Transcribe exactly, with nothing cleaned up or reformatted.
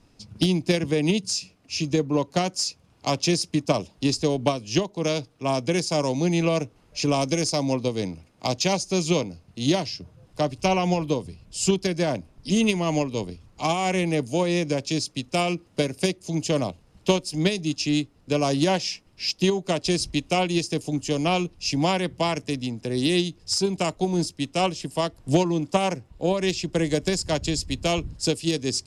interveniți și deblocați acest spital. Este o batjocură la adresa românilor și la adresa moldovenilor. Această zonă, Iașu, capitala Moldovei, sute de ani, inima Moldovei, are nevoie de acest spital perfect funcțional. Toți medicii de la Iași știu că acest spital este funcțional și mare parte dintre ei sunt acum în spital și fac voluntar ore și pregătesc acest spital să fie deschis.